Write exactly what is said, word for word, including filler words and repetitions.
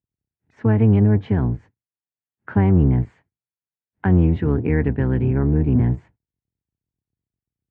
sweating and or chills, clamminess, unusual irritability or moodiness,